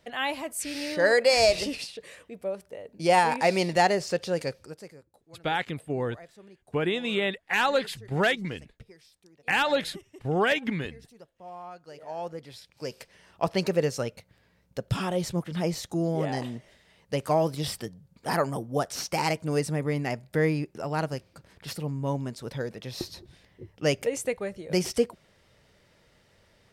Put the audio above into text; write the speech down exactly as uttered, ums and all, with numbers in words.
And I had seen you. Sure did. We both did. Yeah, I mean that is such like a that's like a it's back and forth. So but in the end, Alex Bregman, Alex Bregman, pierce through the fog, like all the just like I'll think of it as like the pot I smoked in high school, yeah. and then like all just the I don't know what static noise in my brain. I have very a lot of like just little moments with her that just like they stick with you. They stick.